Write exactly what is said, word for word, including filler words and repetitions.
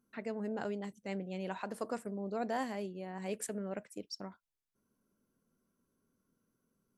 حاجة مهمة قوي انها تتعمل، يعني لو حد فكر في الموضوع ده هي... هيكسب من ورا كتير بصراحة.